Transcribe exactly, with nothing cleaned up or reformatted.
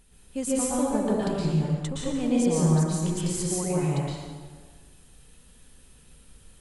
His father looked up to him, took him in his arms, and kissed his forehead.